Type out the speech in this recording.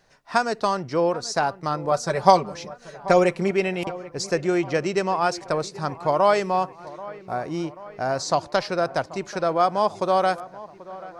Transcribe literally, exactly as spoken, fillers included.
همتان جور، صحتمند و سر حال باشید. طوری که میبینین استودیوی جدید ما است که توسط همکارای ما ای ساخته شده، ترتیب شده و ما خدا را